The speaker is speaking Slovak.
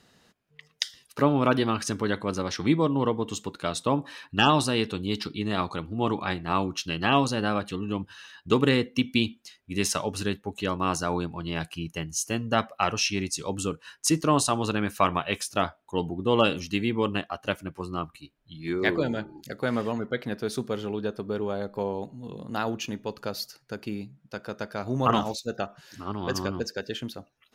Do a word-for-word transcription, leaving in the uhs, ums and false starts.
V prvom rade vám chcem poďakovať za vašu výbornú robotu s podcastom. Naozaj je to niečo iné a okrem humoru aj náučné. Naozaj dávate ľuďom dobré tipy, kde sa obzrieť, pokiaľ má záujem o nejaký ten stand-up a rozšíriť si obzor. Citrón, samozrejme Farma Extra, klobúk dole, vždy výborné a trefné poznámky. Jo. Ďakujeme, ďakujeme veľmi pekne. To je super, že ľudia to berú aj ako náučný podcast. Taký, taká, taká humorná osveta. Áno, áno, pecka, áno. Pecka, teším sa.